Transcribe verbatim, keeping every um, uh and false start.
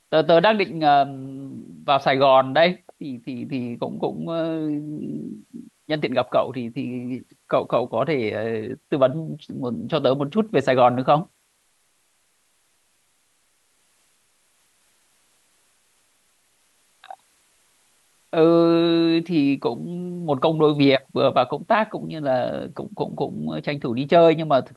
tớ tớ đang định ờ, vào Sài Gòn đây, thì thì thì cũng cũng ờ, nhân tiện gặp cậu thì thì cậu cậu có thể ờ, tư vấn một, cho tớ một chút về Sài Gòn được không? Ừ, thì cũng một công đôi việc, vừa vào công tác cũng như là cũng cũng cũng tranh thủ đi chơi, nhưng mà thực